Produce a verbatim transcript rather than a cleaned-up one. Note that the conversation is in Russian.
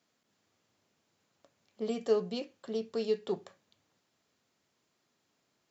литл биг клипы ютуб